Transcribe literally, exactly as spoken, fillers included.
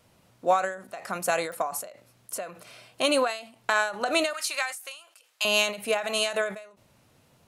water that comes out of your faucet. So anyway, uh, let me know what you guys think, and if you have any other available